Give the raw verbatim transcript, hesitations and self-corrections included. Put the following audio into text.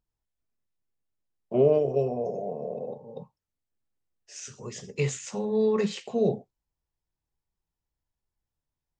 おー、すごいですね。え、それ飛行